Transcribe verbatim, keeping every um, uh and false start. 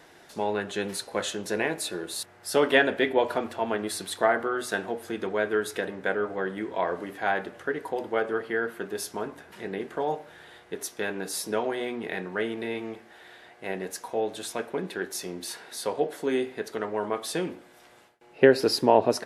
Small Engines questions and answers. So again, a big welcome to all my new subscribers, and hopefully the weather is getting better where you are. We've had pretty cold weather here for this month in April. It's been snowing and raining, and it's cold just like winter it seems. So hopefully it's going to warm up soon. Here's the small Husky